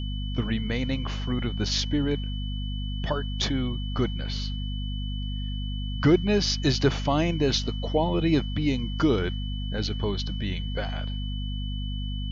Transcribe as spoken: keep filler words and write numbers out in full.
The remaining fruit of the Spirit, Part two, Goodness. Goodness is defined as the quality of being good as opposed to being bad.